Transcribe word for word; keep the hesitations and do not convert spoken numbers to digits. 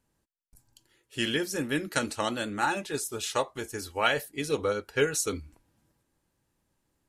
He lives in Wincanton and manages the shop with his wife Isobel Pearson.